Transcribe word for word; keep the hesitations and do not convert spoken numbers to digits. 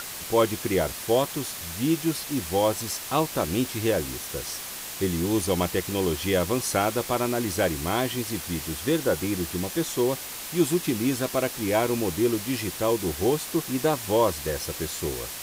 Pode criar fotos, vídeos e vozes altamente realistas. Ele usa uma tecnologia avançada para analisar imagens e vídeos verdadeiros de uma pessoa e os utiliza para criar um modelo digital do rosto e da voz dessa pessoa.